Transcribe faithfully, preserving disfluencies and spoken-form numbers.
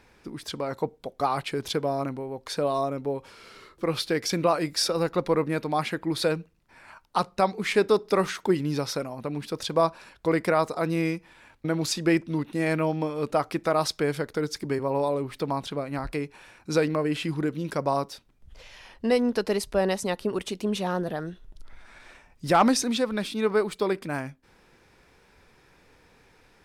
už třeba jako Pokáče třeba, nebo Voxela, nebo prostě Xindla X a takhle podobně, Tomáše Kluse. A tam už je to trošku jiný zase, no. Tam už to třeba kolikrát ani nemusí být nutně jenom ta kytara zpěv, jak to vždycky bývalo, ale už to má třeba nějaký zajímavější hudební kabát. Není to tedy spojené s nějakým určitým žánrem? Já myslím, že v dnešní době už tolik ne.